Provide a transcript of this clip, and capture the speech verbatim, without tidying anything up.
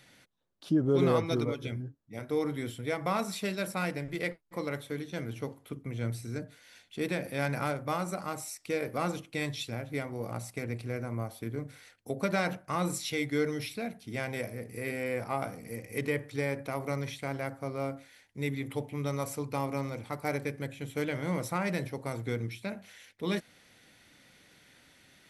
Ki böyle Bunu anladım yapıyorlar hocam. yani. Yani doğru diyorsunuz. Yani bazı şeyler sahiden bir ek olarak söyleyeceğim de çok tutmayacağım sizi. Şeyde yani a- bazı asker, bazı gençler yani bu askerdekilerden bahsediyorum. O kadar az şey görmüşler ki yani e, e, a- e, edeple, davranışla alakalı ne bileyim toplumda nasıl davranılır hakaret etmek için söylemiyorum ama sahiden çok az görmüşler.